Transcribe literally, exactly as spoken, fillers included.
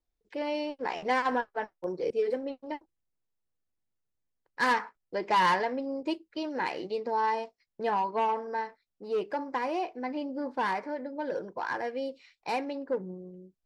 cái máy nào mà bạn muốn giới thiệu cho mình đó. À, với cả là mình thích cái máy điện thoại nhỏ gọn mà dễ cầm tay ấy, màn hình vừa phải thôi, đừng có lớn quá, tại vì em mình cũng